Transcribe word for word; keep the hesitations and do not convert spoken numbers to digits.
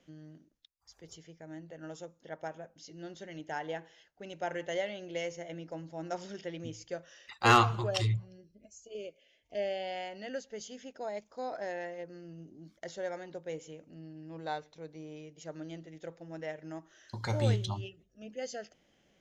mm, specificamente, non lo so, tra parla- sì, non sono in Italia, quindi parlo italiano e inglese e mi confondo, a volte li mischio. Ah, ok. Comunque, mm, sì, eh, nello specifico, ecco, ehm, è sollevamento pesi, mm, null'altro di, diciamo, niente di troppo moderno. Ho capito. Poi mi piace alternare.